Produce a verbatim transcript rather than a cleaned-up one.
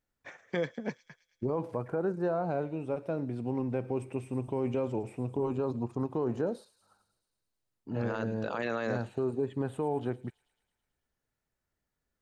Yok, bakarız ya, her gün zaten biz bunun depozitosunu koyacağız, osunu koyacağız, busunu koyacağız. Ha, Ee, aynen aynen. Yani sözleşmesi olacak.